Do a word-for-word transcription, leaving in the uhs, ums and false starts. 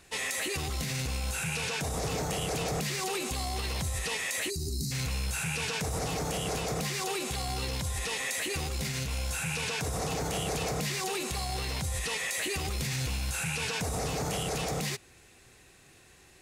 Here we Here we go. Here we go. Here we Here we go. Here we